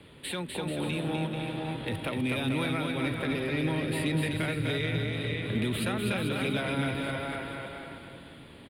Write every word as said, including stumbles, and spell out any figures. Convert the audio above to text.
Como unimos esta unidad nueva con esta que tenemos sin dejar de, de usarla en lo que la